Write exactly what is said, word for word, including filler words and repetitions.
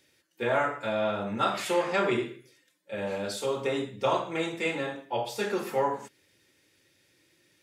They are uh, not so heavy, uh, so they don't maintain an obstacle for